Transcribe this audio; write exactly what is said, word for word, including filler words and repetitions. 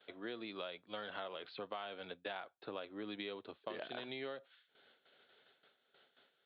like, really like learn how to like survive and adapt to like really be able to function yeah. in New York.